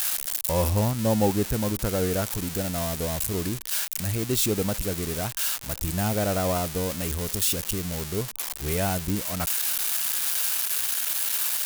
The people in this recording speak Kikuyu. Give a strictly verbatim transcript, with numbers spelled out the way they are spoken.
Oho no maugĩte marutaga wĩra kũringana na watho wa bũrũri na hĩndĩ ciothe matigagĩrĩra matinagarara watho na ihoto cia kĩmũndũ, wĩyathi ona